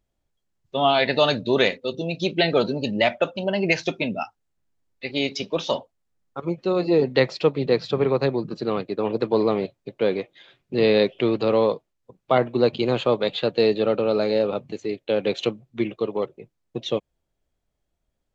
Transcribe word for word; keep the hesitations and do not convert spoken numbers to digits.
তোমার এটা তো অনেক দূরে, তো তুমি কি প্ল্যান করো? তুমি কি ল্যাপটপ কিনবা নাকি ডেস্কটপ কিনবা? এটা কি ঠিক করছো? আমি তো ওই যে ডেস্কটপই ডেস্কটপের কথাই বলতেছিলাম আর কি, তোমাকে তো বললামই একটু আগে যে একটু ধরো পার্ট গুলা কিনা সব একসাথে জোড়া টোরা লাগাই ভাবতেছি একটা ডেস্কটপ বিল্ড করবো আর কি, বুঝছো?